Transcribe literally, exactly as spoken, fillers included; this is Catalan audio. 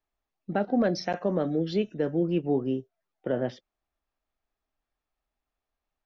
Va començar com a músic de boogie-woogie, però després